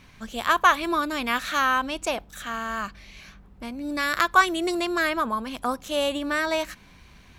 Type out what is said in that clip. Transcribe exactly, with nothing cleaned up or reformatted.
โอเคอ้าปากให้หมอหน่อยนะคะไม่เจ็บค่ะแป๊บนึงนะอ้ากว้างนิดนึงได้ไหมหมอมองไม่เห็นโอเคดีมากเลยค่ะ